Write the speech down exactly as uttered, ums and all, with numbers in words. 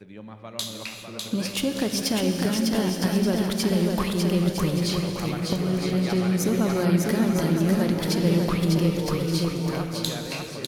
Nikichweka kya Uganda abali kukirayo okuhinga ebitogi obulenzi bwa Uganda nibo bali kukirayo okuhinga ebitogi